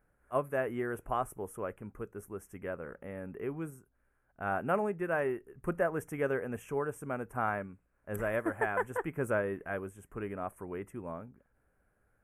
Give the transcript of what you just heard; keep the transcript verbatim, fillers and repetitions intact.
of that year as possible so I can put this list together. And it was, uh, not only did I put that list together in the shortest amount of time as I ever have, just because I, I was just putting it off for way too long,